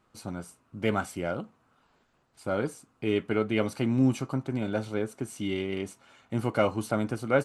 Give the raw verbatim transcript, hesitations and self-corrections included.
personas demasiado, ¿sabes? Eh, pero digamos que hay mucho contenido en las redes que sí es enfocado justamente solo a eso.